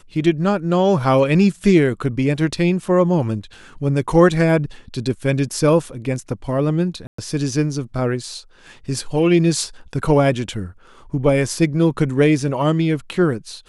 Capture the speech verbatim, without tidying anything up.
He did not know how any fear could be entertained for a moment when the court had to defend itself against the Parliament and the citizens of Paris, His Holiness the Coadjutor, who by a signal could raise an army of curates,